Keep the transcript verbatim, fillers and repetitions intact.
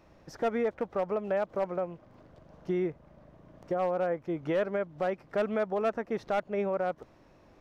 इसका भी एक तो प्रॉब्लम, नया प्रॉब्लम कि क्या हो रहा है कि गियर में बाइक, कल मैं बोला था कि स्टार्ट नहीं हो रहा है,